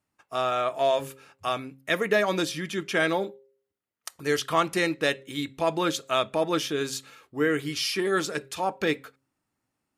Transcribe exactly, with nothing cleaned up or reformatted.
uh, of um, every day on this YouTube channel, there's content that he publish, uh, publishes where he shares a topic